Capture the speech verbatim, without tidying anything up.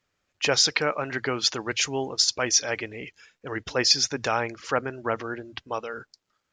Jessica undergoes the ritual of spice agony and replaces the dying Fremen Reverend Mother.